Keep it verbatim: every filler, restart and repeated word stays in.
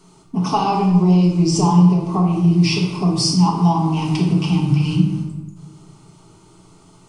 McLeod and Ray resigned their party leadership posts not long after the campaign.